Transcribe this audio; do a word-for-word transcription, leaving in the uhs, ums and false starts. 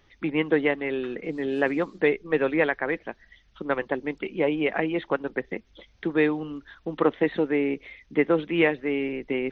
viniendo ya en el, en el avión, me dolía la cabeza, fundamentalmente, y ahí ahí es cuando empecé. Tuve un, un proceso de, de dos días de, de